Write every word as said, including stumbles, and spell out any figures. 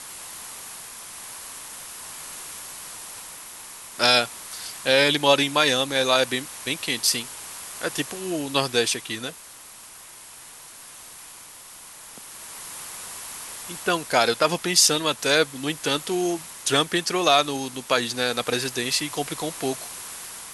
É, é, ele mora em Miami, aí lá é bem, bem quente, sim. É tipo o Nordeste aqui, né? Então, cara, eu tava pensando até, no entanto, o Trump entrou lá no, no país, né, na presidência e complicou um pouco.